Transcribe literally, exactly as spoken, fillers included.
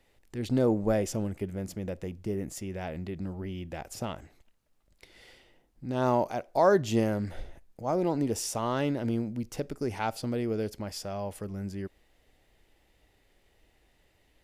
There's no way someone could convince me that they didn't see that and didn't read that sign. Now, at our gym, why we don't need a sign, I mean, we typically have somebody, whether it's myself or Lindsay,